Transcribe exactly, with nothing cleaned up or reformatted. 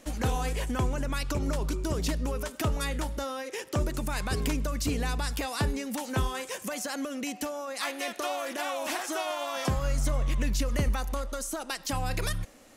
Đòi nó ngon đến mai không nổi, cứ tưởng chết đuối vẫn không ai đụng tới. Tôi biết không phải bạn kinh, tôi chỉ là bạn khéo ăn nhưng vụng nói. Vậy giờ ăn mừng đi thôi, anh em tôi đâu hết rồi. Ôi rồi đừng chiều đèn vào tôi, tôi sợ bạn trói cái mắt.